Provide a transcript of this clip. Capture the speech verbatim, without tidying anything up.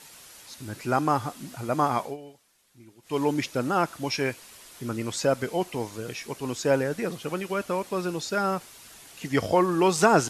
זאת אומרת, למה, למה האור, מהירותו לא משתנה, כמו שאם אני נוסע באוטו, ויש אוטו נוסע לידי, אז עכשיו אני רואה את האוטו הזה נוסע, כביכול לא זז,